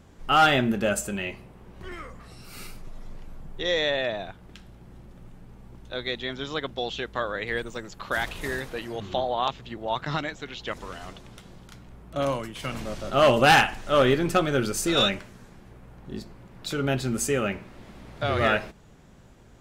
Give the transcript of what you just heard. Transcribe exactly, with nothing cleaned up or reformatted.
I am the destiny. Yeah. Okay, James, there's like a bullshit part right here. There's like this crack here that you will fall off if you walk on it, so just jump around. Oh, you're showing about that. Oh, that. Oh, you didn't tell me there's a ceiling. You should have mentioned the ceiling. Oh, yeah.